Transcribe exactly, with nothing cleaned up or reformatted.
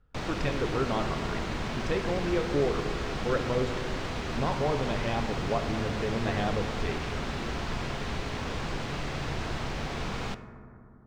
Pretend that we're not hungry. We take only a quarter, or at most, not more than a half of what we have been in the habit of taking.